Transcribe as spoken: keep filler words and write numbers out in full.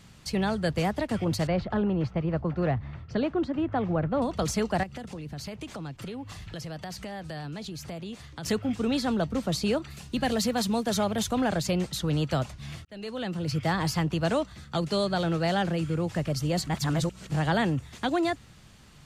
Nacional de Teatre que concedeix el Ministeri de Cultura. Se li ha concedit el guardó pel seu caràcter polifacètic com a actriu, la seva tasca de magisteri, el seu compromís amb la professió i per les seves moltes obres com la recent Sweeney Todd. També volem felicitar a Santi Baró, autor de la novel·la El rei d'Uruk, que aquests dies l'ha regalant. Ha guanyat